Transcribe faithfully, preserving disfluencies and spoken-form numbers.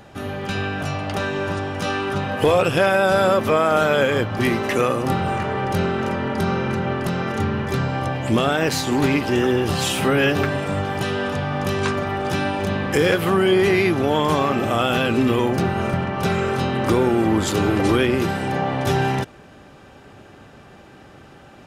What have I become? My sweetest friend. Everyone I know goes away.